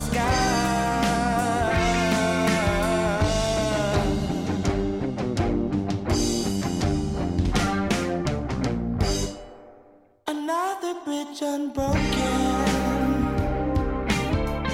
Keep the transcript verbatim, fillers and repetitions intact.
Another bridge unbroken.